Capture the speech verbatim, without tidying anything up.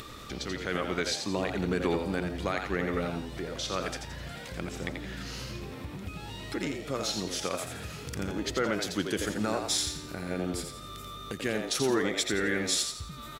And so we came up with this light in the middle and then black ring around the outside kind of thing. Pretty personal stuff. Uh, we experimented with different nuts and again, touring experience.